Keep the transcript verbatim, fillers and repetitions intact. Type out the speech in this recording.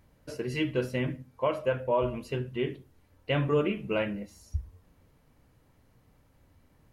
received the same curse that Paul himself did, temporary blindness.